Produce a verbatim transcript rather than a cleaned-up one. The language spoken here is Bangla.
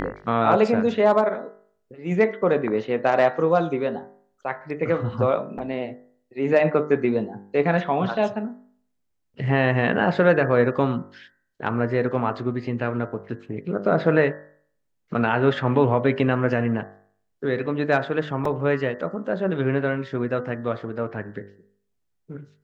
তাহলে আচ্ছা। কিন্তু সে আবার রিজেক্ট করে দিবে, সে তার অ্যাপ্রুভাল দিবে না, চাকরি থেকে জ- মানে রিজাইন করতে দিবে না। তো এখানে সমস্যা আচ্ছা। আছে না? হ্যাঁ হ্যাঁ, না আসলে দেখো এরকম আমরা যে এরকম আজগুবি চিন্তা ভাবনা করতেছি, এগুলো তো আসলে মানে আদৌ সম্ভব হবে কিনা আমরা জানি না। তো এরকম যদি আসলে সম্ভব হয়ে যায় তখন তো আসলে বিভিন্ন ধরনের সুবিধাও থাকবে, অসুবিধাও থাকবে। হুম।